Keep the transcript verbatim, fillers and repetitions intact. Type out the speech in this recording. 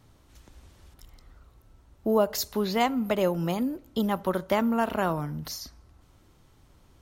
Ho exposem breument i n'aportem les raons.